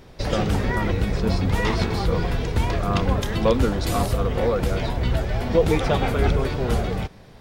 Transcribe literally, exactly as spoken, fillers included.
On, on a consistent basis, so um, love the response out of all our guys. What will you tell the players going forward?